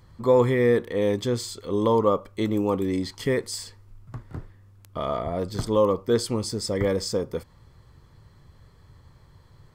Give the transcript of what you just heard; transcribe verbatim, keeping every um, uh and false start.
go ahead and just load up any one of these kits. Uh, I just load up this one since I got it set to